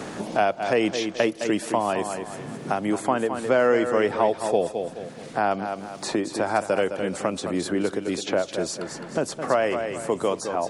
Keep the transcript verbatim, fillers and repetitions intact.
uh, page eight thirty-five. Um, you'll find it very, very helpful um, to, to have that open in front of you as we look at these chapters. Let's pray for God's help.